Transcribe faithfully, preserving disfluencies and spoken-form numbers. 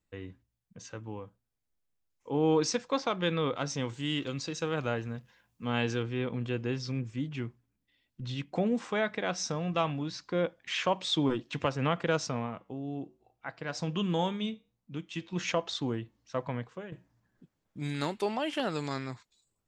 Aí, essa é boa. O, você ficou sabendo, assim, eu vi, eu não sei se é verdade, né? Mas eu vi um dia desses um vídeo de como foi a criação da música Chop Suey. Tipo assim, não a criação, a, o, a criação do nome do título Chop Suey. Sabe como é que foi? Não tô manjando, mano.